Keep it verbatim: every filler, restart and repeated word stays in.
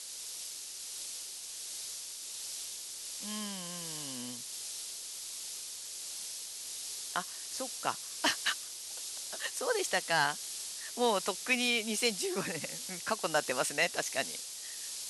うんうんうん。あ、そっか。そうでしたか。もうとっくににせんじゅうごねん、過去になってますね、確かに。